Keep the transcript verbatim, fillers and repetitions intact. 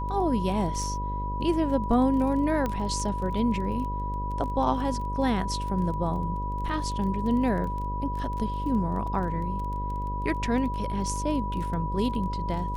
Oh yes, neither the bone nor nerve has suffered injury. The ball has glanced from the bone, passed under the nerve, and cut the humeral artery. Your tourniquet has saved you from bleeding to death.